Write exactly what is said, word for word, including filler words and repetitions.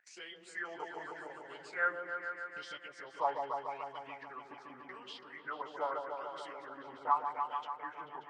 Same seal the windstem. The second seal follows the beacon of the Street. No one saw it. The seal the reason found.